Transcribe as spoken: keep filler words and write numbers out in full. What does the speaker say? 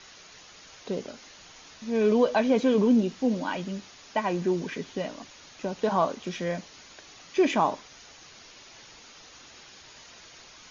对的，就是如果而且就是如果你父母啊已经大于这五十岁了，就要最好就是至少